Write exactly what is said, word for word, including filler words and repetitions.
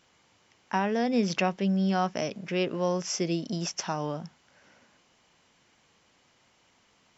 Arland is dropping me off at Great World City East Tower